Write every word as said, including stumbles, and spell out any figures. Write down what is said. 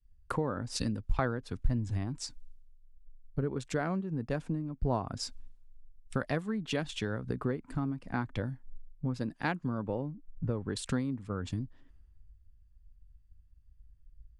chorus in The Pirates of Penzance, but it was drowned in the deafening applause, for every gesture of the great comic actor was an admirable, though restrained version